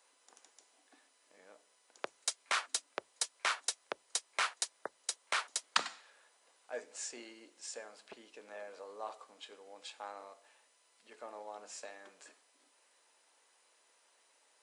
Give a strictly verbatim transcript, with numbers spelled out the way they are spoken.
There you go. I can see the sounds peaking there. There's a lot coming through the one channel. You're going to want to sound